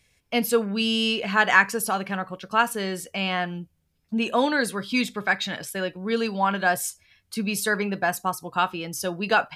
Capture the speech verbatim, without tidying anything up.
And so we had access to all the counterculture classes, and the owners were huge perfectionists. They like really wanted us to be serving the best possible coffee. And so we got